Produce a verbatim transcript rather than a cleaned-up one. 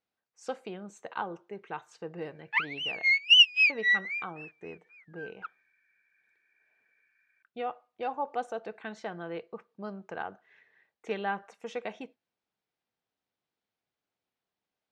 så finns det alltid plats för bönekrigare. För vi kan alltid be. Ja, jag hoppas att du kan känna dig uppmuntrad till att försöka hitta